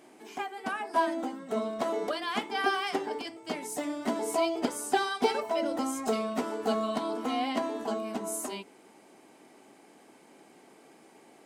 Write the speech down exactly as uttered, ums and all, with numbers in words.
Heaven our line with gold. When I die, I'll get there soon. I'll sing this song and I'll fiddle this tune. Cluck old hen, cluck and sing.